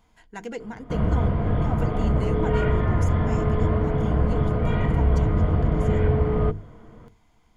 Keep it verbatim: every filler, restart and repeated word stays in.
là cái bệnh mãn tính rồi. Nhưng mà vậy thì nếu mà để bồi bổ sức khỏe với đường hô hấp thì liệu chúng ta có phòng tránh được không thưa bác sĩ?